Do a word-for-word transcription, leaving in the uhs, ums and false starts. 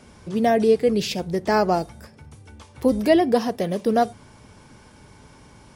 විනාඩියක නිශ්ශබ්දතාවක්. පුද්ගල ඝාතන තුනක්